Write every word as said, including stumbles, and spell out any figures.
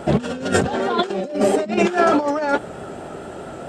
Say I'm around.